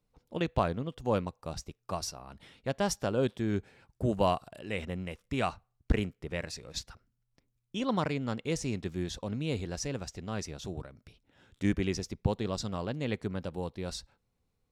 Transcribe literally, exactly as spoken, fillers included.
oli painunut voimakkaasti kasaan, ja tästä löytyy kuva lehden netti- ja printtiversioista. Ilmarinnan esiintyvyys on miehillä selvästi naisia suurempi. Tyypillisesti potilas on alle neljäkymmentävuotias,